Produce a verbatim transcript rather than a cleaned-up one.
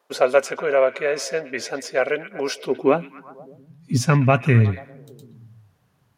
aldatzeko erabakia ez zen bizantziarren gustukoa izan bate ere.